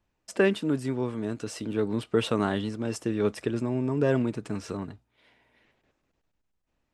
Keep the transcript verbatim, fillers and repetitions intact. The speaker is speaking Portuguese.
bastante no desenvolvimento, assim, de alguns personagens, mas teve outros que eles não, não deram muita atenção, né?